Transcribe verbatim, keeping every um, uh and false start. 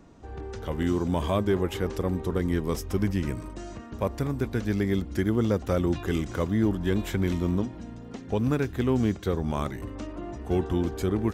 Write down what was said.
കവിയൂർ മഹാദേവ ക്ഷേത്രം തുടങ്ങിയവ സ്ഥിതി ചെയ്യുന്നു. പത്തനംതിട്ട ജില്ലയിൽ തിരുവല്ല താലൂക്കിൽ കവിയൂർ ജംഗ്ഷനിൽ നിന്നും ഒന്നര കിലോമീറ്റർ മാറി കോട്ടൂർ ചെറുപുഴ